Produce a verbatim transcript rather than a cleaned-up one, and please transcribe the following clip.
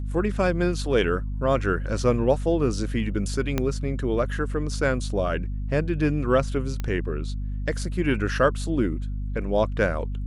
Forty-five minutes later, Roger, as unruffled as if he'd been sitting listening to a lecture from a sandslide, handed in the rest of his papers, executed a sharp salute, and walked out.